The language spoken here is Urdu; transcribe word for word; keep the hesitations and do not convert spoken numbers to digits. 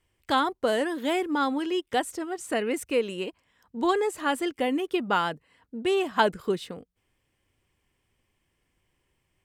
کام پر غیر معمولی کسٹمر سروس کے لیے بونس حاصل کرنے کے بعد بے حد خوش ہوں۔